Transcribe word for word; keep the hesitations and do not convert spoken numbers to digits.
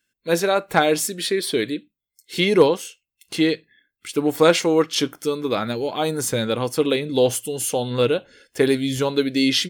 Mesela tersi bir şey söyleyeyim. Heroes ki işte bu Flash Forward çıktığında da hani o aynı seneler hatırlayın, Lost'un sonları televizyonda bir değişim